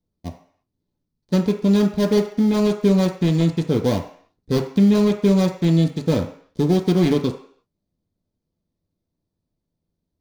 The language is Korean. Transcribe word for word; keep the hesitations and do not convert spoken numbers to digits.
캠프트는 팔백십 명을 수용할 수 있는 시설과 백십 명을 수용할 수 있는 시설 두 곳으로 이루어졌습니다.